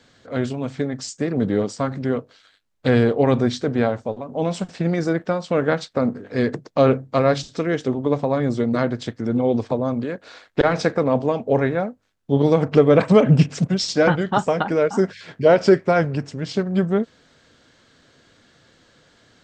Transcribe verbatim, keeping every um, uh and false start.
Arizona Phoenix değil mi diyor. Sanki diyor e, orada işte bir yer falan. Ondan sonra filmi izledikten sonra gerçekten e, ar- araştırıyor, işte Google'a falan yazıyor nerede çekildi, ne oldu falan diye. Gerçekten ablam oraya Google Earth'le beraber gitmiş. Yani diyor ki sanki dersin gerçekten gitmişim gibi.